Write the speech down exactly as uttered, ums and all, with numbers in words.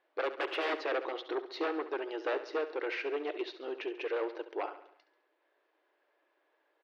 Передбачається реконструкція, модернізація та розширення існуючих джерел тепла.